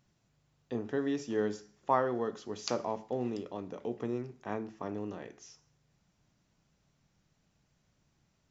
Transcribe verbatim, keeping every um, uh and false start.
In previous years, fireworks were set off only on the opening and final nights.